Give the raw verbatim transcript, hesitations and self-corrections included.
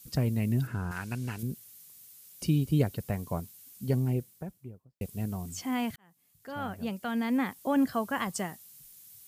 ใจในเนื้อหานั้นๆที่ที่อยากจะแต่งก่อนยังไงแป๊บเดียวก็เสร็จแน่นอนใช่ค่ะก็อย่างตอนนั้นน่ะอ้นเขาก็อาจจะ